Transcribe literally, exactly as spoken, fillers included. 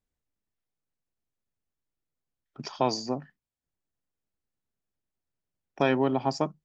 بتهزر. طيب، واللي حصل؟